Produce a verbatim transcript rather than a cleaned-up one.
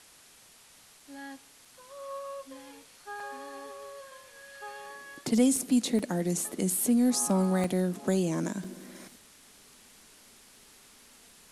Today's featured artist is singer-songwriter Rihanna.